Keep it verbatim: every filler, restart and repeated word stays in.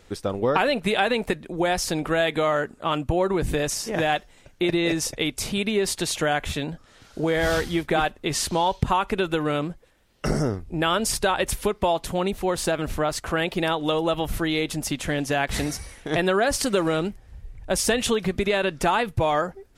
focused on work. I think the I think that Wes and Greg are on board with this. Yeah. That it is a tedious distraction where you've got a small pocket of the room. Non-stop, it's football twenty-four seven for us, cranking out low-level free agency transactions, and the rest of the room essentially could be at a dive bar